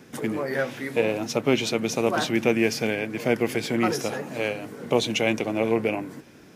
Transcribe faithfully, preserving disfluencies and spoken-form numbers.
Quindi eh, sapevo ci sarebbe stata la possibilità di essere di fare il professionista, eh, però sinceramente quando ero ad Olbia non,